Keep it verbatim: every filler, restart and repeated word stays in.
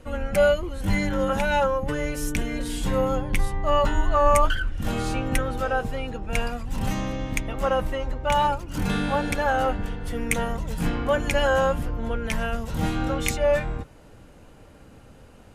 In those little high-waisted shorts, oh, oh, she knows what I think about, and what I think about. One love, two mouths, one love, one house, no shirt.